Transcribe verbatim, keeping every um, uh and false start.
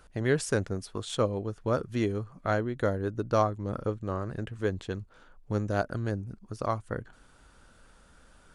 and your sentence will show with what view I regarded the dogma of non-intervention when that amendment was offered.